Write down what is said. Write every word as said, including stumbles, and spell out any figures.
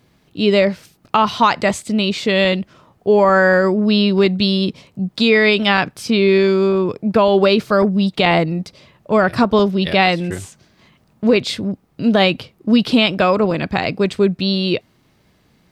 either a hot destination, or we would be gearing up to go away for a weekend or a couple of weekends, yeah, which like we can't go to Winnipeg, which would be